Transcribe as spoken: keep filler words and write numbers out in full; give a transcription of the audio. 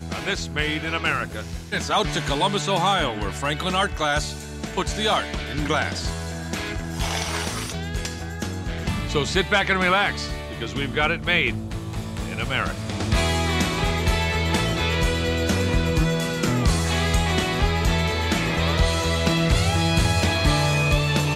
On this Made in America. It's out to Columbus, Ohio, where Franklin Art Glass puts the art in glass. So sit back and relax, because we've got it made in America.